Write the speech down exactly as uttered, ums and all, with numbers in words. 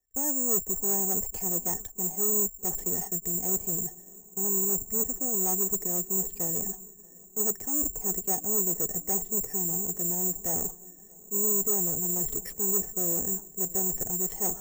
Five years before I went to Kattegat, when Helen Buttier had been eighteen, one of the most beautiful and lovable girls in Australia, we had come to Kattegat on a visit a dashing colonel of the Mayor's Bell, in the enjoyment of a most extended furlough for the benefit of his health.